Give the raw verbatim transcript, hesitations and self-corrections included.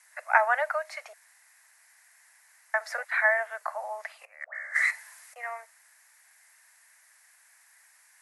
I want to go to the... I'm so tired of the cold here. You know...